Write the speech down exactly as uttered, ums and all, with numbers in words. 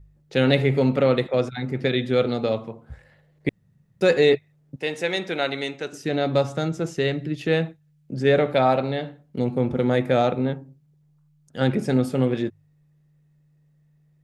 Cioè non è che compro le cose anche per il giorno dopo. Quindi, è tendenzialmente un'alimentazione abbastanza semplice, zero carne, non compro mai carne, anche se non sono vegetariano.